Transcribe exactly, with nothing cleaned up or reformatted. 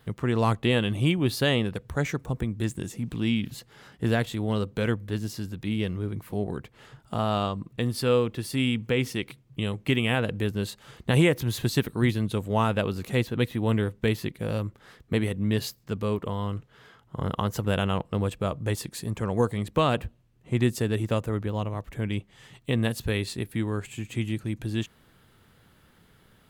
you know, pretty locked in. And he was saying that the pressure pumping business, he believes, is actually one of the better businesses to be in moving forward. Um, and so to see Basic, you know, getting out of that business. Now, he had some specific reasons of why that was the case, but it makes me wonder if Basic um, maybe had missed the boat on, on on some of that. I don't know much about Basic's internal workings, but he did say that he thought there would be a lot of opportunity in that space if you were strategically positioned.